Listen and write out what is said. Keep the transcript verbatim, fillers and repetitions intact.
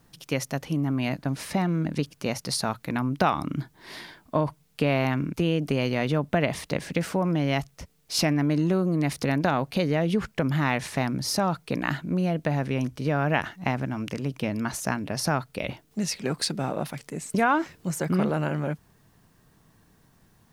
Viktigast att hinna med de fem viktigaste sakerna om dagen. Och eh, det är det jag jobbar efter. För det får mig att känna mig lugn efter en dag. Okej, jag har gjort de här fem sakerna. Mer behöver jag inte göra. Även om det ligger en massa andra saker. Det skulle jag också behöva faktiskt. Ja. Måste jag kolla mm. närmare.